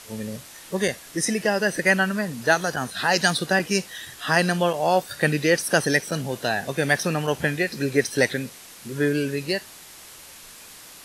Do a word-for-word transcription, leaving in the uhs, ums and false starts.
वो मिलेगा। Okay okay, इसीलिए क्या होता है सेकेंड राउंड में ज़्यादा चांस हाई चांस होता है कि हाई नंबर ऑफ कैंडिडेट्स का सिलेक्शन होता है। Okay maximum number of candidates will get selected will will get